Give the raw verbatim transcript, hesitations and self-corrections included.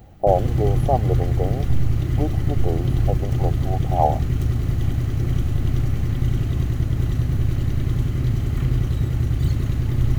On were some living things which receive as intellectual power.